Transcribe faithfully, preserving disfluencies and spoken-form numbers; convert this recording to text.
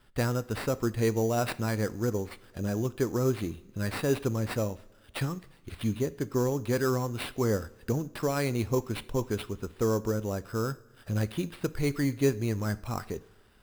down at the supper table last night at Riddle's, and I looked at Rosie, and I says to myself, Chunk, if you get the girl, get her on the square. Don't try any hocus-pocus with a thoroughbred like her. And I keeps the paper you give me in my pocket.